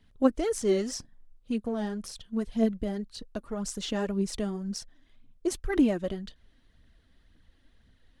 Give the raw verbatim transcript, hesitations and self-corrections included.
What this is, he glanced, with head bent across the shadowy stones, is pretty evident.